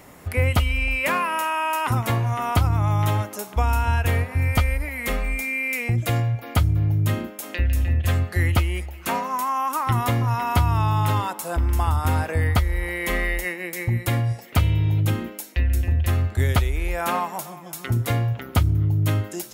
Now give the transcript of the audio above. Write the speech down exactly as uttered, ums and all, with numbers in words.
قليات بارد قليات مارد قليات